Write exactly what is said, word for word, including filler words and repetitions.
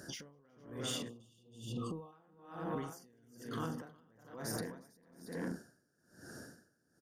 Astral revelation. Hua resumes contact with Western.